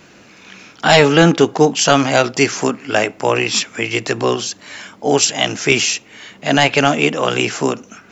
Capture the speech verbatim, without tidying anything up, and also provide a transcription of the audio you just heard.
I have learnt to cook some healthy food like porridge vegetables oats and fish and I cannot eat oily food